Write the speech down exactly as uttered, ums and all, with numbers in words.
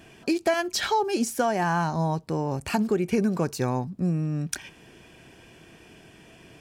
일단 처음에 있어야 어, 또 단골이 되는 거죠. 음.